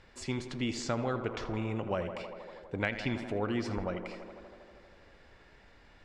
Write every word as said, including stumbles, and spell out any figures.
seems to be somewhere between like the nineteen forties and like